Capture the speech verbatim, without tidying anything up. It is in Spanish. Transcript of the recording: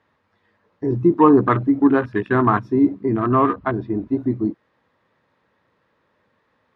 El tipo de partícula se llama así en honor al científico italiano Giuseppe Torricelli.